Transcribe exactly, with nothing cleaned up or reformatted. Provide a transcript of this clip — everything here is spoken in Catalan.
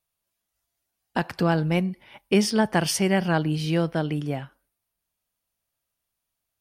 Actualment és la tercera religió de l'illa.